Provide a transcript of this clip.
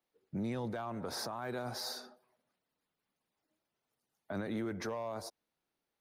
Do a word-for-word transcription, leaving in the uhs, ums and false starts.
kneel down beside us, and that you would draw us